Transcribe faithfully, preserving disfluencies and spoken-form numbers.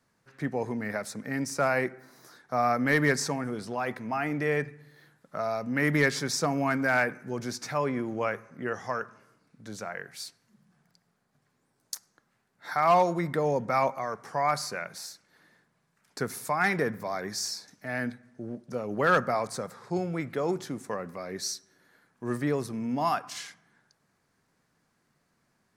people who may have some insight. Uh, maybe it's someone who is like-minded. Uh, maybe it's just someone that will just tell you what your heart desires. How we go about our process to find advice and the whereabouts of whom we go to for advice reveals much